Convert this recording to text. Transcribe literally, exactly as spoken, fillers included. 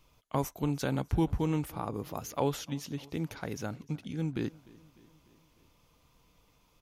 Aufgrund seiner purpurnen Farbe war es ausschließlich den Kaisern und ihren Bildern